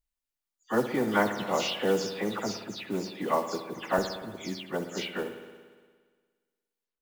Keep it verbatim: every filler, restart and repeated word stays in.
Murphy and McIntosh share the same constituency office in Cardston, East Renfrewshire.